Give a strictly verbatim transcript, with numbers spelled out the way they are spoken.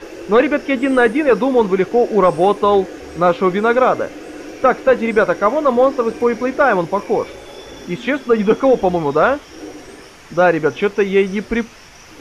Ну а, ребятки, один на один, я думаю, он бы легко уработал нашего Винограда. Так, кстати, ребята, кого на монстров из Poppy Playtime он похож? Исчезно ни до кого, по-моему, да? Да, ребят, что-то я не при...